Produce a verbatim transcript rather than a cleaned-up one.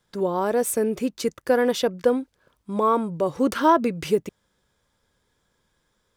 द्वारसन्धिचीत्करणशब्दं मां बहुधा बिभ्यति।